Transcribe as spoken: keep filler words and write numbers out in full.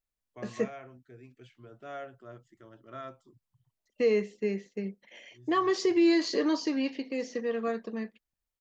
para levar um bocadinho para experimentar, claro, fica mais barato. Sim, sim, sim. Não, Isso. mas sabias, eu não sabia, fiquei a saber agora também.